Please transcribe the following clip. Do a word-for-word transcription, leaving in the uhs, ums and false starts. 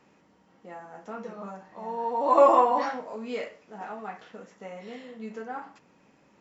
ya I don't want people ya then weird like all my clothes there then you don't know